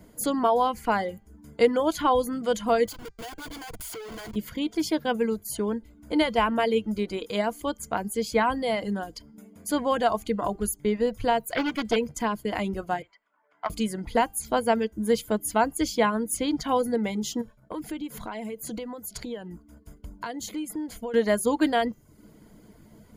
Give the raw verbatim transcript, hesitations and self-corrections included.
zum Mauerfall. In Nordhausen wird heute mit mehreren Nationen die friedliche Revolution in der damaligen D D R vor zwanzig Jahren erinnert. So wurde auf dem August-Bebel-Platz eine Gedenktafel eingeweiht. Auf diesem Platz versammelten sich vor zwanzig Jahren Zehntausende Menschen, um für die Freiheit zu demonstrieren. Anschließend wurde der sogenannte